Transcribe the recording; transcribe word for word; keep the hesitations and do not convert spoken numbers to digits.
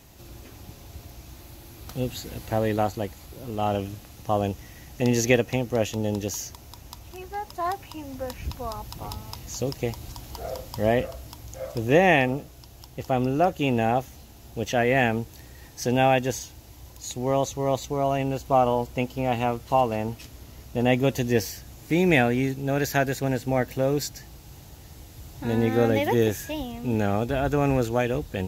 Oops, I probably lost like a lot of pollen. Then you just get a paintbrush and then just... Hey, that's our paintbrush, Papa. It's okay, right? Then, if I'm lucky enough, which I am, so now I just swirl, swirl, swirl in this bottle thinking I have pollen. Then I go to this female. You notice how this one is more closed? And then you go like uh, they look this. The same. No, the other one was wide open.